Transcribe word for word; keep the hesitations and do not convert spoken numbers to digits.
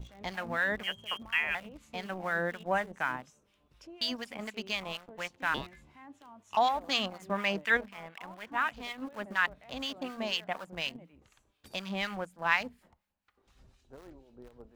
And the Word was God, and the Word was God. He was in the beginning with God. All things were made through him, and without him was not anything made that was made. In him was life.